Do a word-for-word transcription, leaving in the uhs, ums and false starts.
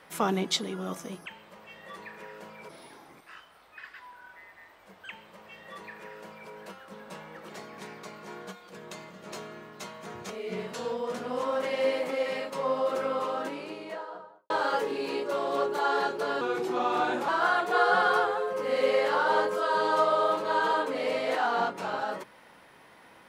financially wealthy.